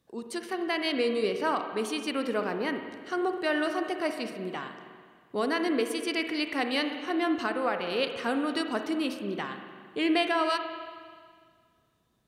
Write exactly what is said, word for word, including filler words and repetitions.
우측 상단의 메뉴에서 메시지로 들어가면 항목별로 선택할 수 있습니다. 원하는 메시지를 클릭하면 화면 바로 아래에 다운로드 버튼이 있습니다. 일 메가와트